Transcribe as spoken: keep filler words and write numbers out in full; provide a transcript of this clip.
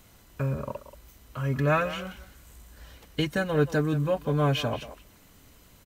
Euh, réglages. Éteindre le tableau de bord pendant la charge.